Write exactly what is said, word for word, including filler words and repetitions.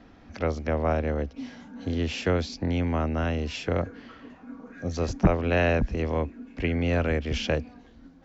разговаривать. Еще с ним она еще заставляет его примеры решать.